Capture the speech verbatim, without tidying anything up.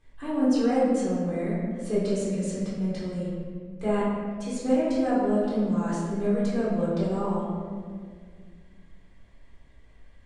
I once read somewhere, said Jessica sentimentally, that "'tis better to have loved and lost than never to have loved at all."